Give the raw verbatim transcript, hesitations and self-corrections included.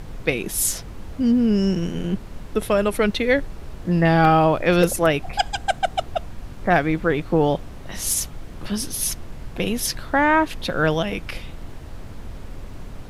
base. Hmm. The Final Frontier? No, it was like... that'd be pretty cool. Was it spacecraft or like...